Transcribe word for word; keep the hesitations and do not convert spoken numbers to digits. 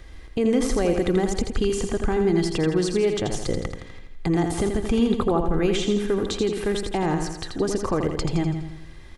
In this way, the domestic peace of the Prime Minister was readjusted, and that sympathy and cooperation for which he had first asked was accorded to him.